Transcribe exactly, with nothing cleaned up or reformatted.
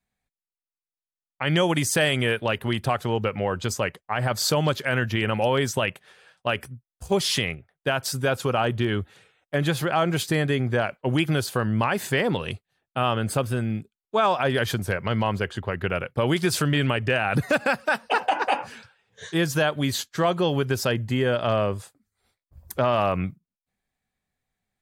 I know what he's saying. It like we talked a little bit more, just like I have so much energy and I'm always like, like pushing. That's, that's what I do. And just understanding that a weakness for my family um, and something, well, I, I shouldn't say it. My mom's actually quite good at it, but a weakness for me and my dad is that we struggle with this idea of, um,